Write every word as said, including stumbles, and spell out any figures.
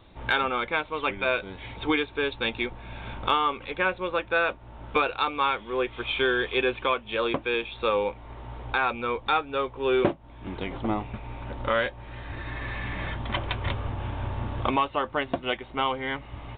I don't know. It kind of smells like that. Fish. Swedish fish. Thank you. Um, it kind of smells like that, but I'm not really for sure. It is called jellyfish, so I have no, I have no clue. You take a smell. All right. I'm gonna start Princess to take a smell here.